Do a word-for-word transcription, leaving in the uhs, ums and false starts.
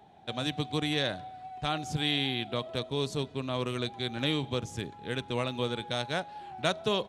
மதிப்புக்குரிய தான் ஸ்ரீ டாக்டர் கோசோக்குன் அவர்களுக்கு நினைவு பரிசு எடுத்து வழங்குவதற்காக டத்தோ